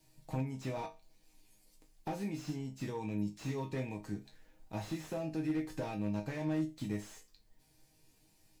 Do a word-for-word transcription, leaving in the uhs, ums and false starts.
こんにちは。安住紳一郎の日曜天国、アシスタントディレクターの中山一輝です。